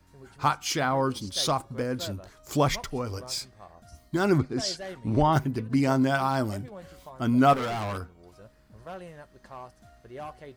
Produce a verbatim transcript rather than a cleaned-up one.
hot showers and soft beds and flush toilets. None of us wanted to be on that island another hour. Rallying up the cast for the arcade